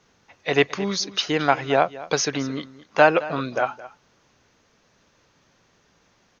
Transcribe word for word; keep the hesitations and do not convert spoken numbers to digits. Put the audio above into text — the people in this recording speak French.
Elle épouse Pier Maria Pasolini dall'Onda.